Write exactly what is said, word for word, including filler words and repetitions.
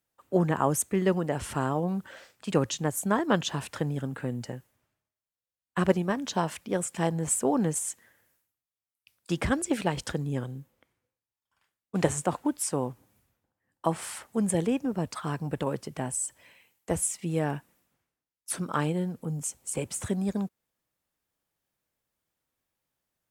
ohne Ausbildung und Erfahrung die deutsche Nationalmannschaft trainieren könnte. Aber die Mannschaft ihres kleinen Sohnes, die kann sie vielleicht trainieren. Und das ist auch gut so. Auf unser Leben übertragen bedeutet das, dass wir zum einen uns selbst trainieren